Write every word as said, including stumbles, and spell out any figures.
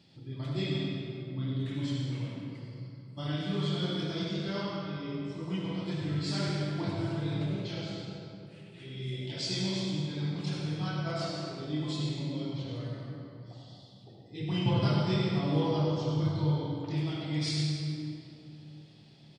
de pandemia, como lo tuvimos en Colombia. Para el Instituto Nacional de Estadística eh, fue muy importante priorizar encuestas entre muchas eh, que hacemos y entre las muchas demandas que tenemos y cómo podemos llevar a cabo. Es muy importante abordar, por supuesto, un tema que es